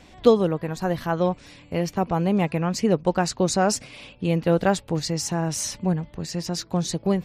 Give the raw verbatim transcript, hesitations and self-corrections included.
todo lo que nos ha dejado esta pandemia, que no han sido pocas cosas, y entre otras pues esas, bueno, pues esas consecuencias